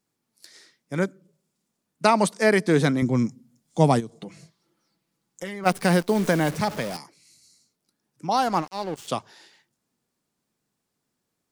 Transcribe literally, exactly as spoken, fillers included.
Ja nyt tämä on musta erityisen niin kuin kova juttu. Eivätkä he tunteneet häpeää. Maailman alussa